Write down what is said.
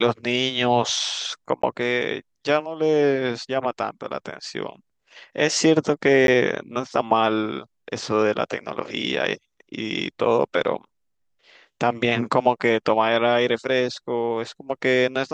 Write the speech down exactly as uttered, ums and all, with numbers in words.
los niños como que ya no les llama tanto la atención. Es cierto que no está mal eso de la tecnología y, y todo, pero también como que tomar aire fresco es como que no es